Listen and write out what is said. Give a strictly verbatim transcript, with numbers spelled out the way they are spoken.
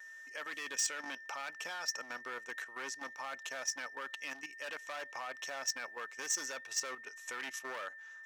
Everyday Discernment Podcast, a member of the Charisma Podcast Network and the Edify Podcast Network. This is episode thirty-four.